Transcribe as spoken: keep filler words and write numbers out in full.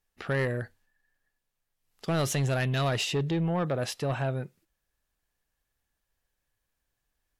prayer. It's one of those things that I know I should do more, but I still haven't